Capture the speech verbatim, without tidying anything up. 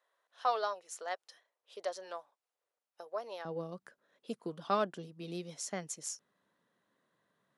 How long he slept, he doesn't know. But when he awoke, he could hardly believe his senses.